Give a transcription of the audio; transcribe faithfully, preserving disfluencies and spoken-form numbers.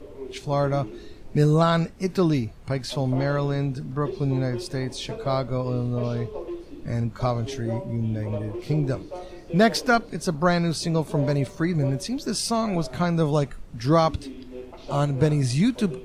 Florida, Milan, Italy, Pikesville, Maryland, Brooklyn, United States, Chicago, Illinois, and Coventry, United Kingdom. Next up, it's a brand new single from Benny Friedman. It seems this song was kind of like dropped on Benny's YouTube